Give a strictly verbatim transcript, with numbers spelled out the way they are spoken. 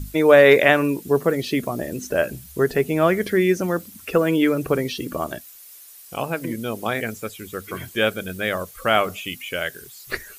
anyway, and we're putting sheep on it instead. We're taking all your trees and we're killing you and putting sheep on it. I'll have you know, my ancestors are from Devon and they are proud sheep shaggers.